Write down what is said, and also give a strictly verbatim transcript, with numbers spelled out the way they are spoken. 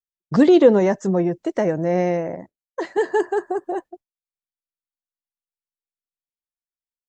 グリルのやつも言ってたよね。